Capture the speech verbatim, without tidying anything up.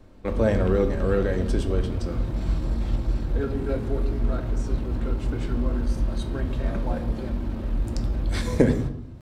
to play in a real game, a real game situation. So. You've had fourteen practices with Coach Fisher. What is a spring camp like with him?